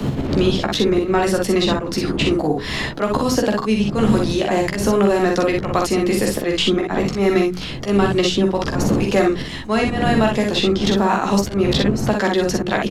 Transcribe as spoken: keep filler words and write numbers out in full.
tmých a při minimalizaci nežádoucích účinků. Pro koho se takový výkon hodí a jaké jsou nové metody pro pacienty se srdečními arytmiemi? Téma dnešního podcastu Víkem. Moje jméno je Markéta Šenkýřová a hostem je přednosta kardiocentra